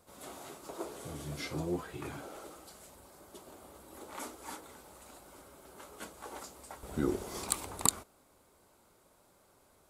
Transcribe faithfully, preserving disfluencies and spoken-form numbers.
den Schlauch hier. Jo.